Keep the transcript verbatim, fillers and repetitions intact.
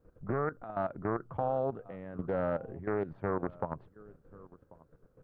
Gert, uh, Gert called, and uh, here is her response.